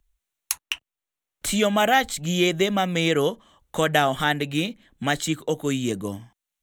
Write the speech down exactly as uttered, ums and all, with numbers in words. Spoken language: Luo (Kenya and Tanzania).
Tiyo marach gi yedhe mamero koda ohandgi ma chik ok oyiego.